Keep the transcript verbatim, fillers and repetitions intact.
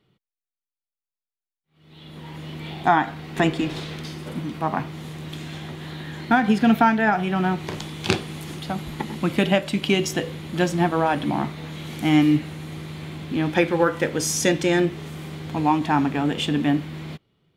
All right, thank you. Bye-bye. All right, he's going to find out. He don't know. So we could have two kids that doesn't have a ride tomorrow. And, you know, paperwork that was sent in a long time ago that should have been